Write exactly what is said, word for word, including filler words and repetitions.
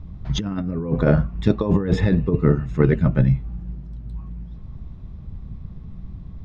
John LaRocca took over as head booker for the company.